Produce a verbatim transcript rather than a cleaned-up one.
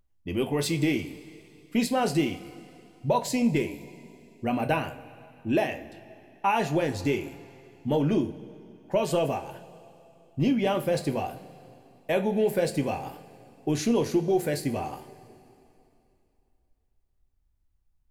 Democracy Day, Christmas Day, Boxing Day, Ramadan, Lent, Ash Wednesday, Maulud, Crossover, New Yam Festival, Egungun Festival, Osun Osogbo Festival.